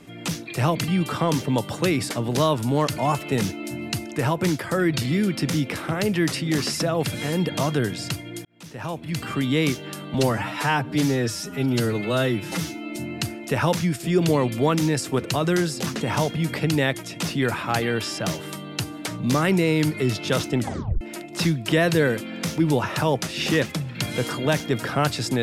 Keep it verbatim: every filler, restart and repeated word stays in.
to help you come from a place of love more often, to help encourage you to be kinder to yourself and others, to help you create more happiness in your life, to help you feel more oneness with others, to help you connect to your higher self. My name is Justin. Together, we will help shift the collective consciousness